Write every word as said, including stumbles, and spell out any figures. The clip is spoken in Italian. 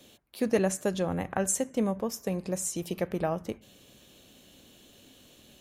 Chiude la stagione al settimo posto in classifica piloti.